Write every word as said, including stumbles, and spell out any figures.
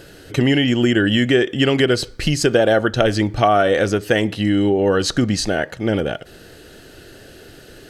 Community leader, you get you don't get a piece of that advertising pie as a thank you or a Scooby snack. None of that.